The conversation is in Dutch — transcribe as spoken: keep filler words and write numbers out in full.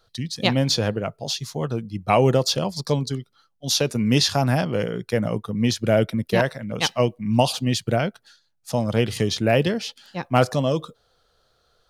duurt. En ja. mensen hebben daar passie voor. Die bouwen dat zelf. Dat kan natuurlijk ontzettend misgaan. Hè? We kennen ook een misbruik in de kerk. Ja. En dat is ja. ook machtsmisbruik van religieuze leiders. Ja. Maar het kan ook